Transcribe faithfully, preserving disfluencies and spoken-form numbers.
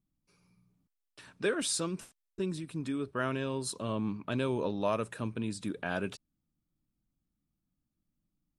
There are some th- things you can do with brown ales. Um, I know a lot of companies do additives